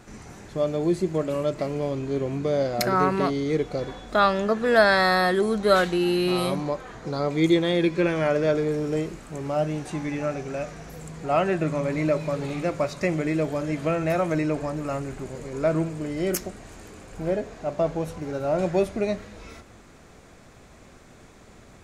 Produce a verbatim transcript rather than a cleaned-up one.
So அந்த ஊசி போட்டனால தங்கம் வந்து ரொம்ப அழுதுகிட்டே இருக்காரு. தங்க பிள்ளை லூஜாடி. ஆமாம், நான் வீடியோனா எடுக்கலை, அழுது அழுகுதில்லை, ஒரு மாதிரி இருந்துச்சு, வீடியோலாம் எடுக்கலை. விளாண்டுட்டு இருக்கோம் வெளியில் உட்காந்து. இன்றைக்கி தான் ஃபஸ்ட் டைம் வெளியில் உட்காந்து இவ்வளோ நேரம் வெளியில் உட்காந்து விளாண்டுட்டு இருக்கோம். எல்லா ரூம்குள்ளேயே இருக்கும். வேறு அப்பா போஸ்ட் கொடுக்குறது, அவங்க போஸ்ட் கொடுங்க.